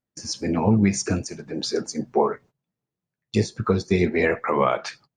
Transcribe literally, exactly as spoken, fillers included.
Businessmen always considered themselves important just because they wear a cravat.